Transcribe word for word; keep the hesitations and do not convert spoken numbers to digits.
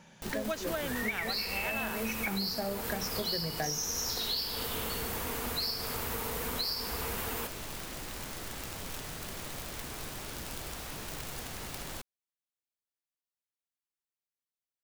กูก็ช่วยมึงอ่ะวันแพ้น่ะ han usado cascos de metal